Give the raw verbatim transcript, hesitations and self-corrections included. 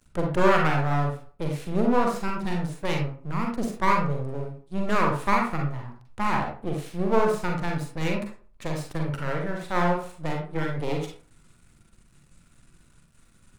But boy, my love, if you will sometimes think, not despondingly, you know, far from that, but if you will sometimes think, just to encourage yourself, that you're engaged